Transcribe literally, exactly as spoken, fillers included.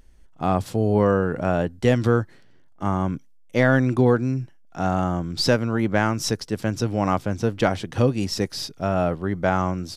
uh, for uh, Denver. Um, Aaron Gordon, um, seven rebounds, six defensive, one offensive. Josh Okogie, six uh, rebounds,